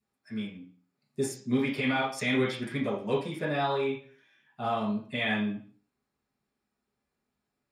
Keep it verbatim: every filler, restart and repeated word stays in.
I mean, this movie came out sandwiched between the Loki finale um, and